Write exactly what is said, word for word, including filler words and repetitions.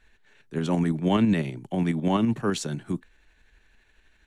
There's only one name, only one person who